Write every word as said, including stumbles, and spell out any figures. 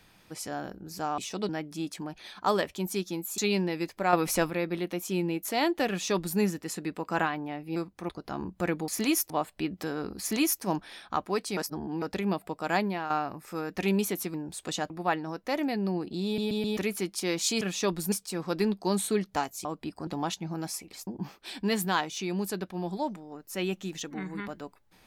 за щодо над дітьми. Але в кінці кінці Шин відправився в реабілітаційний центр, щоб знизити собі покарання. Він просто там перебув слідствував під слідством, а потім ну, отримав покарання в три місяці спочатку бувального терміну і тридцять шість, щоб знизити годин консультації опіку домашнього насильства. Не знаю, чи йому це допомогло, бо це який вже був uh-huh. випадок.